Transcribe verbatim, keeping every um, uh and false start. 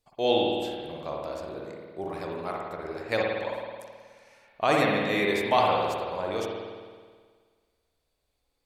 ollut minun kaltaiselle niin urheilunarkkarille helppoa. Aiemmin ei edes mahdollista. Mä olen joskus